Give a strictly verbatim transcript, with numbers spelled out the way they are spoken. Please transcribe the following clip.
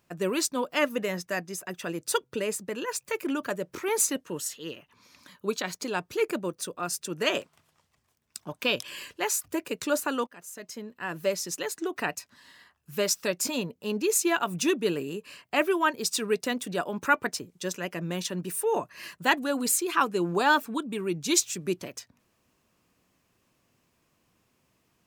There is no evidence that this actually took place, but let's take a look at the principles here, which are still applicable to us today. Okay, let's take a closer look at certain uh, verses. Let's look at verse thirteen. In this year of Jubilee, everyone is to return to their own property, just like I mentioned before. That way we see how the wealth would be redistributed.